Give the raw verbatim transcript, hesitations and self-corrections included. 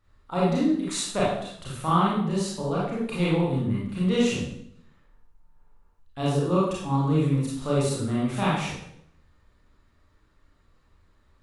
I didn't expect to find this electric cable in mint condition, as it looked on leaving its place of manufacture.